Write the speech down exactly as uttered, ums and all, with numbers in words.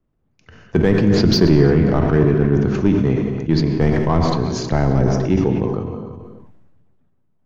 The banking subsidiary operated under the fleet name using Bank Boston's stylized eagle logo.